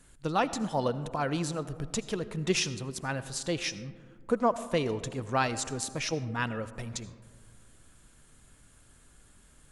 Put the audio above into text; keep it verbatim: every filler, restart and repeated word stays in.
The light in Holland, by reason of the particular conditions of its manifestation, could not fail to give rise to a special manner of painting.